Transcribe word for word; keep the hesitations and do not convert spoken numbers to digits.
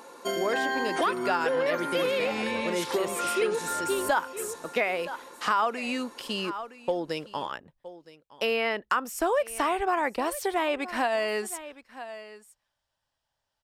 Worshipping a good God when everything is bad, when it's just, things just sucks, okay? How do you keep holding on? And I'm so excited about our guest today because